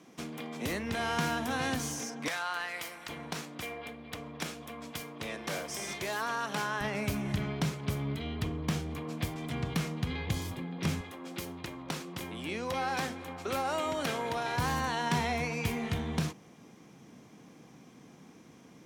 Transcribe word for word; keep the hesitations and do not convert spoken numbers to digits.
In the sky, in the sky. You are blown away.